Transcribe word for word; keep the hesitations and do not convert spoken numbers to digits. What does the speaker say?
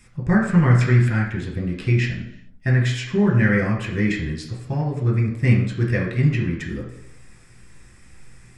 Apart from our three factors of indication, an extraordinary observation is the fall of living things without injury to them.